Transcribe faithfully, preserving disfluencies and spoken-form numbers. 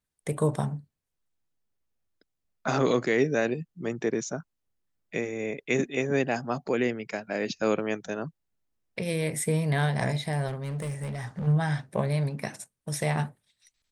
te copan. Ah, ok, dale, me interesa. Eh, es, es de las más polémicas, la Bella Durmiente, ¿no? Eh, sí, no, La Bella Durmiente es de las más polémicas. O sea.